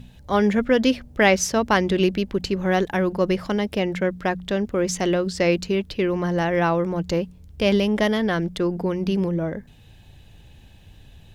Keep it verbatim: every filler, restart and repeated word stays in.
অন্ধ্ৰ প্ৰদেশ প্ৰাচ্য পাণ্ডুলিপি পুথিভঁৰাল আৰু গৱেষণা কেন্দ্ৰৰ প্ৰাক্তন পৰিচালক জয়ধীৰ থিৰুমালা ৰাওৰ মতে তেলেংগানা নামটো গোণ্ডী মূলৰ।